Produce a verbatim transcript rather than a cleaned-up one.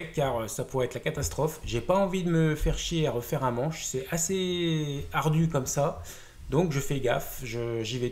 car ça pourrait être la catastrophe. J'ai pas envie de me faire chier à refaire un manche, c'est assez ardu comme ça, donc je fais gaffe, j'y vais